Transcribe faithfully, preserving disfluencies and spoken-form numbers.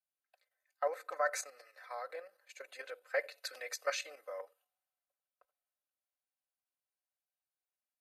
Aufgewachsen in Hagen studierte Breck zunächst Maschinenbau.